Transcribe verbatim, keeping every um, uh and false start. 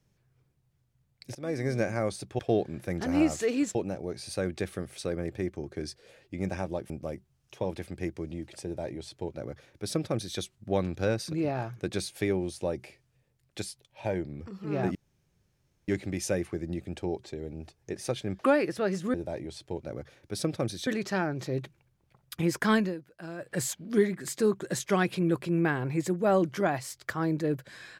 It's amazing, isn't it, how it's an important thing to and have. He's, he's... Support networks are so different for so many people because you can have like like twelve different people and you consider that your support network. But sometimes it's just one person yeah. that just feels like just home. Mm-hmm. Yeah. That you, you can be safe with and you can talk to. And it's such an... Great as well. He's really... that your support network. But sometimes it's just... really talented. He's kind of uh, a really still a striking-looking man. He's a well-dressed kind of